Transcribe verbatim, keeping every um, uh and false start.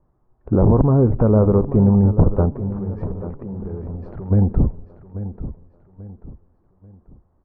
La forma del taladro tiene una importante influencia en el timbre del instrumento.